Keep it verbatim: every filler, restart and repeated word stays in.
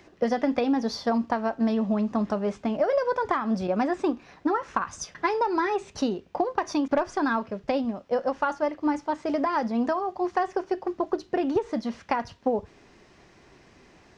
Eu já tentei, mas o chão tava meio ruim, então talvez tenha... Eu ainda vou tentar um dia, mas assim, não é fácil. Ainda mais que, com o patins profissional que eu tenho, eu, eu faço ele com mais facilidade. Então eu confesso que eu fico com um pouco de preguiça de ficar, tipo...